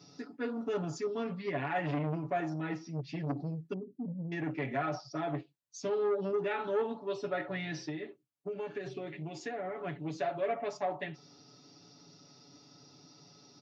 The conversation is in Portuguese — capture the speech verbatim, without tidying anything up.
Fico perguntando se uma viagem não faz mais sentido com tanto dinheiro que é gasto, sabe? São um lugar novo que você vai conhecer com uma pessoa que você ama, que você adora passar o tempo.